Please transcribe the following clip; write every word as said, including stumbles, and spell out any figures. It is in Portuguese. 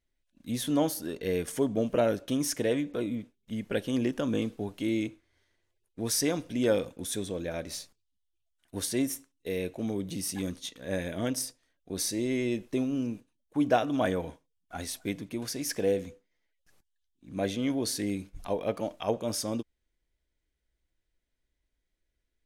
Isso não é, foi bom para quem escreve e para quem lê também, porque você amplia os seus olhares. Você, é, como eu disse antes, é, antes, você tem um cuidado maior a respeito do que você escreve. Imagine você al- alcançando